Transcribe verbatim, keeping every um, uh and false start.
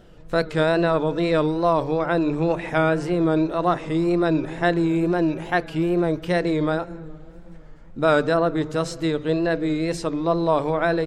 فكان رضي الله عنه حازما رحيما حليما حكيما كريما، بادر بتصديق النبي صلى الله عليه